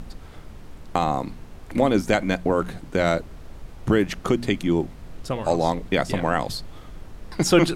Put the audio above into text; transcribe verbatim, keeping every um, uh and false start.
Um, one is that network, that bridge could take you somewhere along, else. yeah, somewhere yeah. else. So